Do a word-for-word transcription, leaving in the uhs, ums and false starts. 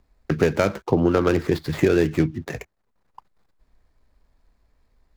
interpretat com una manifestació de Júpiter.